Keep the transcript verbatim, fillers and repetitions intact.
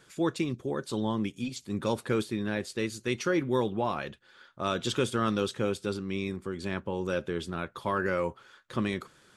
fourteen ports along the east and Gulf Coast of the United States. They trade worldwide. Uh, just because they're on those coasts doesn't mean, for example, that there's not cargo coming